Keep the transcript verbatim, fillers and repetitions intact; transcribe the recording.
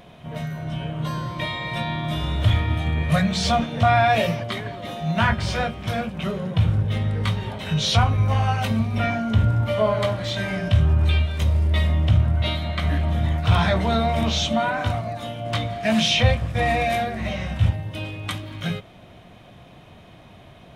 When somebody knocks at the door and someone new walks in, I will smile and shake their hand.